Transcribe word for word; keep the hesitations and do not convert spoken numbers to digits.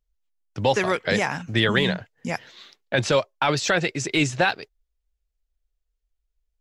the bullfight, the, right? Yeah. The arena. Mm-hmm. Yeah. And so I was trying to think, is, is that,